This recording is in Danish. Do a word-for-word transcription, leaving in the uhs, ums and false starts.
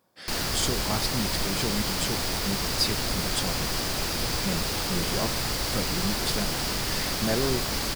Så resten af ekspeditionen de to meter tæt under toppen, men nåede de op, før de endnu forsvandt. Mallory